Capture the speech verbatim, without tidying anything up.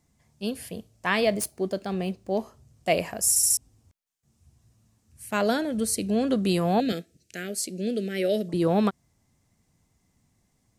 Enfim, tá aí a disputa também por terras. Falando do segundo bioma, tá? O segundo maior bioma,